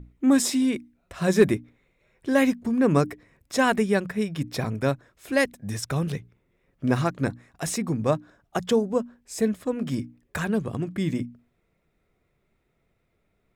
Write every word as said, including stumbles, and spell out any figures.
ꯃꯁꯤ ꯊꯥꯖꯗꯦ! ꯂꯥꯏꯔꯤꯛ ꯄꯨꯝꯅꯃꯛ ꯆꯥꯗ ꯌꯥꯡꯈꯩꯒꯤ ꯆꯥꯡꯗ ꯐ꯭ꯂꯦꯠ ꯗꯤꯁꯀꯥꯎꯟꯠ ꯂꯩ꯫ ꯅꯍꯥꯛꯅ ꯑꯁꯤꯒꯨꯝꯕ ꯑꯆꯧꯕ ꯁꯦꯟꯐꯝꯒꯤ ꯀꯥꯟꯅꯕ ꯑꯃ ꯄꯤꯔꯤ꯫